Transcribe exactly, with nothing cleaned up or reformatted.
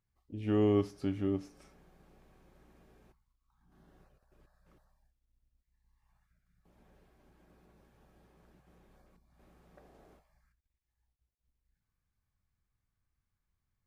Justo, justo.